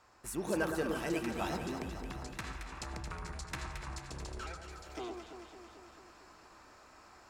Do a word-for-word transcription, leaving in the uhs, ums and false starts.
Suche nach dem heiligen Wald?